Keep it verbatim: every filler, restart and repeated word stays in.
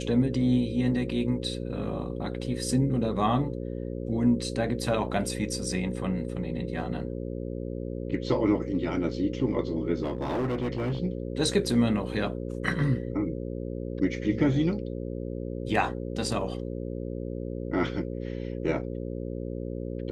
Stämme, die hier in der Gegend äh, aktiv sind oder waren. Und da gibt es halt auch ganz viel zu sehen von, von den Indianern. Gibt es da auch noch Indianersiedlung, also ein Reservoir oder dergleichen? Das gibt es immer noch, ja. Mit Spielcasino? Ja, das auch. Ja.